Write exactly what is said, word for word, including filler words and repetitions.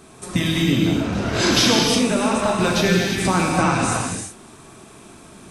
stilin și obțin de la asta plăceri fantastice.